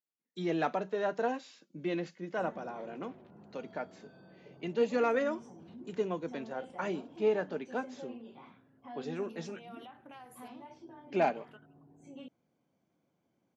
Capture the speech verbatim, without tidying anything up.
y en la parte de atrás viene escrita la palabra, ¿no? Torikatsu. Entonces yo la veo y tengo que pensar, ay, ¿qué era Torikatsu? Pues es un... Es un... Claro.